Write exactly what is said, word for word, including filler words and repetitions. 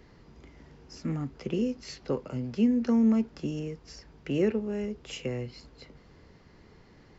смотреть сто один далматинец первая часть